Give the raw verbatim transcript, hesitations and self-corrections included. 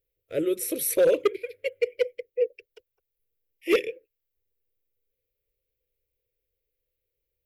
قال له ده صرصار.